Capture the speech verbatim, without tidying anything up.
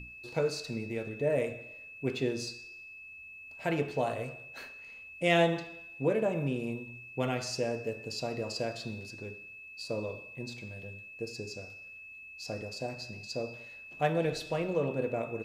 Posed to me the other day, which is, how do you play? And what did I mean when I said that the Seidel Saxony was a good solo instrument, and this is a Seidel Saxony? So I'm going to explain a little bit about what